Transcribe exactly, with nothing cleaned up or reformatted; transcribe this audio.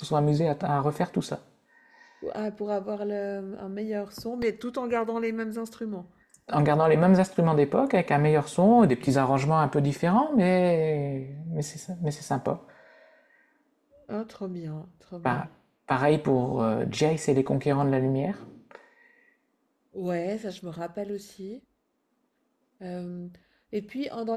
se sont amusés à, à refaire tout ça. Ah, pour avoir le, un meilleur son, mais tout en gardant les mêmes instruments. En gardant les mêmes instruments d'époque, avec un meilleur son, des petits arrangements un peu différents, mais, mais, c'est, mais c'est sympa. Ah, trop bien, trop bien. Par, pareil pour euh, Jace et les Conquérants de la Lumière. Ouais, ça je me rappelle aussi. Euh, et puis, en, dans